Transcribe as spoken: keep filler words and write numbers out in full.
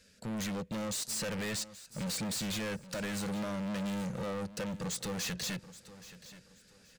životnost, servis a myslím si, že tady zrovna není ten prostor šetřit.